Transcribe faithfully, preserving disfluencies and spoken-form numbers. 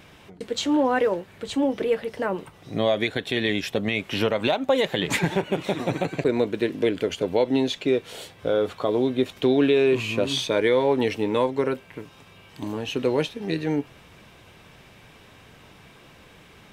Почему орел? Почему вы приехали к нам? Ну, а вы хотели, чтобы мы к журавлям поехали? Мы были только что в Обнинске, в Калуге, в Туле, сейчас Орел, Нижний Новгород. Мы с удовольствием едем.